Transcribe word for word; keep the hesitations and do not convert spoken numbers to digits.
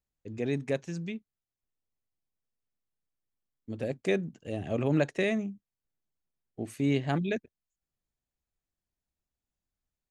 الجريت جاتسبي. متأكد يعني اقولهم لك تاني؟ وفي هاملت.